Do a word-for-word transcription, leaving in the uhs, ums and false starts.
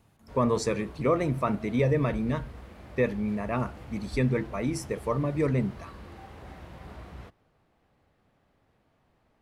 Cuando se retiró la infantería de marina, terminará dirigiendo el país de forma violenta.